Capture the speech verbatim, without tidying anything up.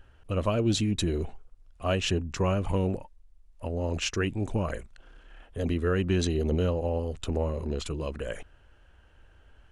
But if I was you two, I should drive home along straight and quiet and be very busy in the mill all tomorrow, Mister Loveday.